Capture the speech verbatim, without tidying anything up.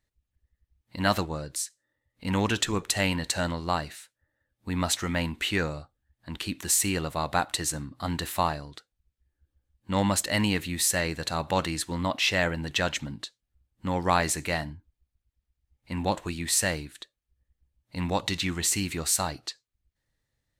In other words, in order to obtain eternal life, we must remain pure and keep the seal of our baptism undefiled. Nor must any of you say that our bodies will not share in the judgment, nor rise again. In what were you saved? In what did you receive your sight?